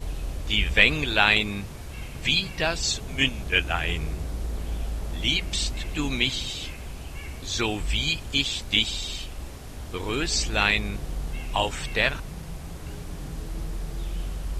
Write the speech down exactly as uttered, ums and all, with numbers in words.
Die Wänglein wie das Mündelein. Liebst du mich, so wie ich dich, Röslein auf der